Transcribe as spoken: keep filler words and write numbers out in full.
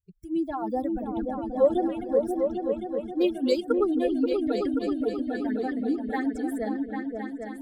వ్యక్తి మీద ఆధారపడటం ఘోరమైన పరిస్థితి. నేను లేకపోయినా ఇంకో ప్లాన్ చేశాను.